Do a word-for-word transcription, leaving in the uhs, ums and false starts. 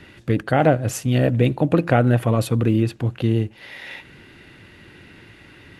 Cara, assim, é bem complicado, né, falar sobre isso, porque